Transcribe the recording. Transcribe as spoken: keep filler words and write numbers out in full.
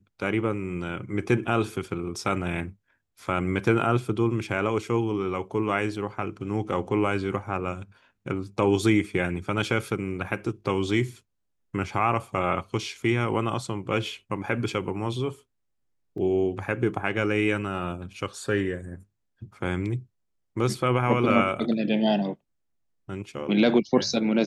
تقريبا ميتين ألف في السنة يعني. فالميتين ألف دول مش هيلاقوا شغل لو كله عايز يروح على البنوك أو كله عايز يروح على التوظيف يعني. فأنا شايف إن حتة التوظيف مش هعرف أخش فيها، وأنا أصلا مبقاش ما بحبش أبقى موظف، وبحب يبقى حاجة ليا أنا شخصية يعني. فاهمني؟ بس فبحاول ربنا أ- يوفقنا جميعا ونلاقوا إن شاء الله. الفرصة المناسبة.